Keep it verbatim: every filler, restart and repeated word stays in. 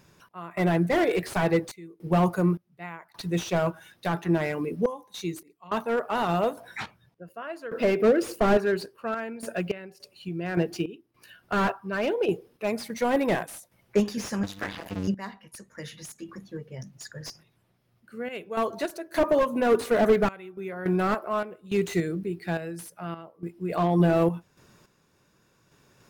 Uh, and I'm very excited to welcome back to the show Doctor Naomi Wolf. She's the author of the Pfizer Papers, Pfizer's Crimes Against Humanity. Uh, Naomi, thanks for joining us. Thank you so much for having me back. It's a pleasure to speak with you again, Miz Grossman. Great. Well, just a couple of notes for everybody. We are not on YouTube because uh, we, we all know